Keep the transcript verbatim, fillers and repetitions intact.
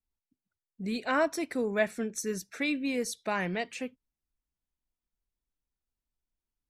The article references previous biometric